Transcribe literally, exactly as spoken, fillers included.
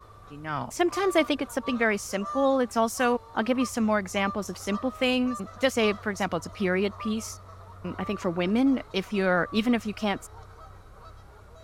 You know, sometimes I think it's something very simple. It's also, I'll give you some more examples of simple things. Just say, for example, it's a period piece. I think for women, if you're, even if you can't